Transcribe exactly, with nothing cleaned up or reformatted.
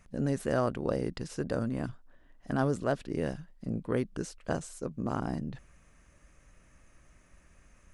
Then they sailed away to Sidonia, and I was left here in great distress of mind.